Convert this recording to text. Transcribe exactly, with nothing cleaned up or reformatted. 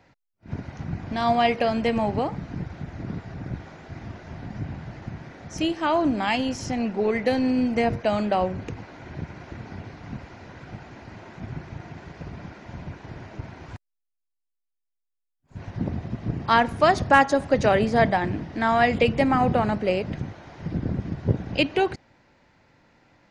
Now I'll turn them over. See how nice and golden they have turned out. Our first batch of kachoris are done. Now I'll take them out on a plate. It took